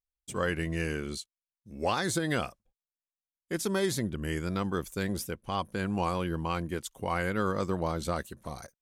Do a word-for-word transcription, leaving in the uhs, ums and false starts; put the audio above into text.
writing is wising up. It's amazing to me the number of things that pop in while your mind gets quiet or otherwise occupied.